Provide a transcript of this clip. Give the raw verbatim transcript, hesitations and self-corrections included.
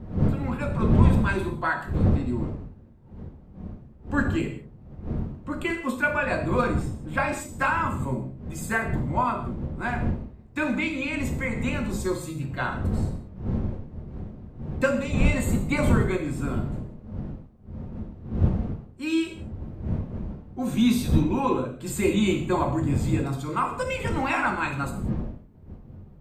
Você não reproduz mais o pacto anterior. Por quê? Porque os trabalhadores já estavam, de certo modo, né, também eles perdendo seus sindicatos. Também eles se desorganizando. E o vice do Lula, que seria então a burguesia nacional, também já não era mais nacional.